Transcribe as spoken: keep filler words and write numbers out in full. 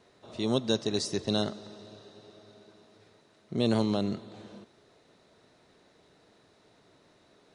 في مدة الاستثناء، منهم من